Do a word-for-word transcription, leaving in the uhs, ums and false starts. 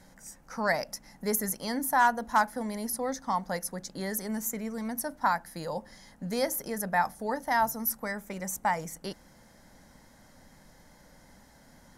Correct. This is inside the Pikeville Mini Storage Complex, which is in the city limits of Pikeville. This is about four thousand square feet of space. It